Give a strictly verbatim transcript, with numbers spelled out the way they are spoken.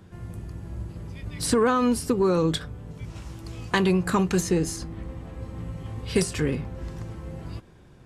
surrounds the world and encompasses history.